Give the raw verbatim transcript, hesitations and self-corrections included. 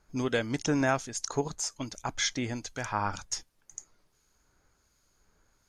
Nur der Mittelnerv ist kurz und abstehend behaart.